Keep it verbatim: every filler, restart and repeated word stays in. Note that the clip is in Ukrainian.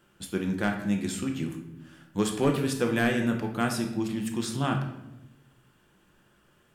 В сторінках книги Суддів Господь виставляє на показ якусь людську слаб.